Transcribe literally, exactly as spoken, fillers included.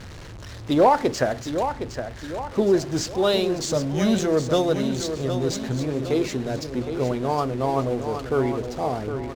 The architect, the architect, the architect who is displaying some user abilities in this communication that's been going on and on over a period of time,